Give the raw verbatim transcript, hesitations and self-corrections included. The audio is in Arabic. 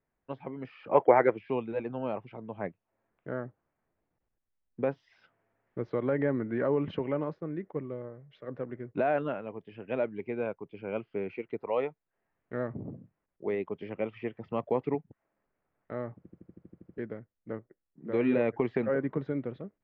انا اصحابي مش اقوى حاجه في الشغل ده لان هم ما يعرفوش عنه حاجه. اه بس بس والله جامد. دي اول شغلانه اصلا ليك ولا اشتغلت قبل كده؟ لا، انا انا كنت شغال قبل كده، كنت شغال في شركه رايه، اه وكنت شغال في شركه اسمها كواترو. اه ايه ده ده ده ايه دول ده؟ كول الرايه سنتر. دي كول سنتر صح؟